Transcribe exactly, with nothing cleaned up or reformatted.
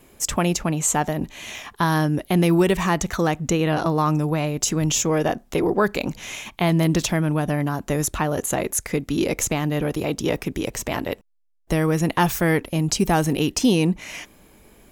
It's twenty twenty-seven, um, and they would have had to collect data along the way to ensure that they were working, and then determine whether or not those pilot sites could be expanded or the idea could be expanded. There was an effort in two thousand eighteen